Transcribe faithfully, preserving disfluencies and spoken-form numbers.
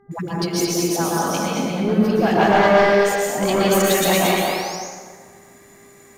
to see yourself in a movie by others, and it is